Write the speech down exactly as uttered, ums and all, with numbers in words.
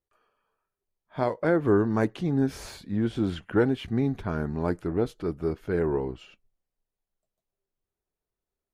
However, Mykines uses Greenwich Mean Time like the rest of the Faroes.